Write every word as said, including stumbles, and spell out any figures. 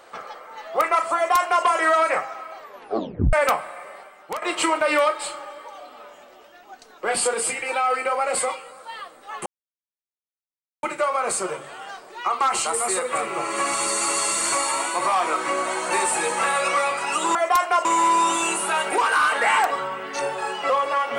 We're not afraid of nobody around here. What did you in the youth? Rest of the C D now read over there, so. Put it over there, so then. I'm mashing, that's it. My brother, this is Elbrook. What on there?